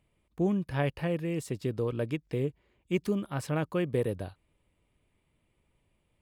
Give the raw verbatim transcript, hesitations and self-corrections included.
ᱯᱩᱱ ᱴᱷᱟᱹᱭ ᱴᱷᱟᱹᱭ ᱨᱮ ᱥᱮᱪᱮᱫᱚᱜ ᱞᱟᱹᱜᱤᱫ ᱛᱮ ᱤᱛᱩᱱ ᱟᱥᱲᱟ ᱠᱚᱭ ᱵᱮᱨᱮᱫᱟ ᱾